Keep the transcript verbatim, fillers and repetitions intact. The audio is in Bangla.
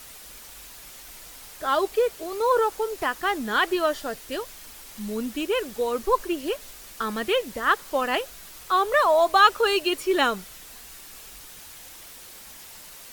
কাউকে কোনো রকম টাকা না দেওয়া সত্ত্বেও মন্দিরের গর্ভগৃহে আমাদের ডাক পড়ায় আমরা অবাক হয়ে গেছিলাম!